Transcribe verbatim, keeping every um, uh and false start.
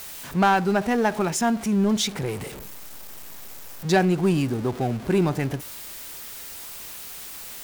Ma Donatella Colasanti non ci crede. Gianni Guido, dopo un primo tentativo